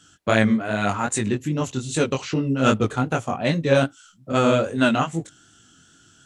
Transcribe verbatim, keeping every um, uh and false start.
beim äh, H C Litvínov, das ist ja doch schon ein äh, bekannter Verein, der äh, in der Nachwuchs